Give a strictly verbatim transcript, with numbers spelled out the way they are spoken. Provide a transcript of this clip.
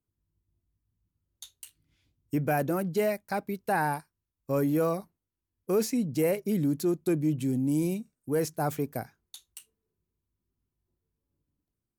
Ìbàdàn jẹ́ kápítà Ọ̀yọ́, ó sì jẹ́ ìlú tó tóbi jù ní West Africa.